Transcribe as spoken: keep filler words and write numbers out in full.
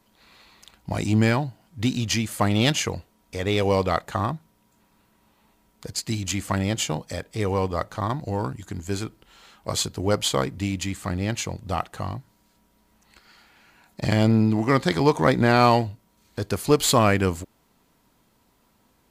My email, degfinancial at A O L dot com. That's degfinancial at A O L dot com, or you can visit us at the website, degfinancial dot com. And we're going to take a look right now at the flip side of